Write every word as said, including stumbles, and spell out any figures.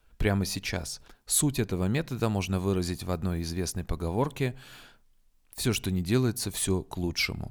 прямо сейчас. Суть этого метода можно выразить в одной известной поговорке: все, что не делается, все к лучшему.